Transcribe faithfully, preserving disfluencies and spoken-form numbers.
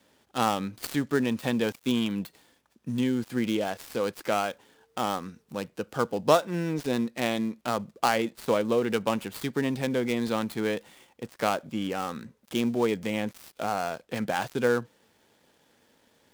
um, Super Nintendo themed new three D S. So it's got um, like the purple buttons, and and uh, I so I loaded a bunch of Super Nintendo games onto it. It's got the um, Game Boy Advance uh, Ambassador.